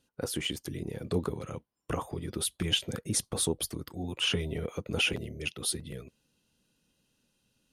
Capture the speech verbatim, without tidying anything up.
Осуществление договора проходит успешно и способствует улучшению отношений между Соединенными